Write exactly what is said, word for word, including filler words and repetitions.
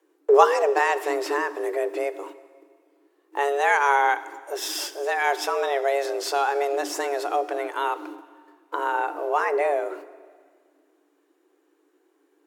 Why do bad things happen to good people? And there are there are so many reasons. So I mean, this thing is opening up. Uh, why do